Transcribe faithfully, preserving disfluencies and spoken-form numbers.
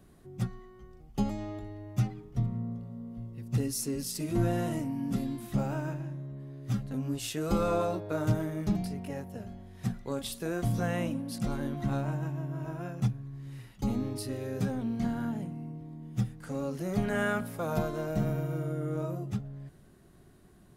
If this is to end in fire, then we shall all burn together. Watch the flames climb high into the night, calling out, Father.